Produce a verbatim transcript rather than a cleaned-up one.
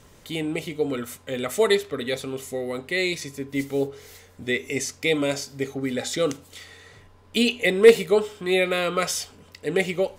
aquí en México como el, el Afores, pero ya son los cuatro oh one K y este tipo de esquemas de jubilación. Y en México, mira nada más, en México